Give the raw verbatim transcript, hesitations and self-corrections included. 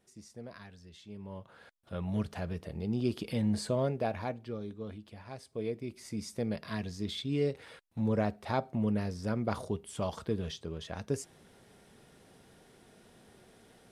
سیستم ارزشی ما مرتبطن. یعنی یک انسان در هر جایگاهی که هست باید یک سیستم ارزشی مرتب، منظم و خودساخته داشته باشه. حتی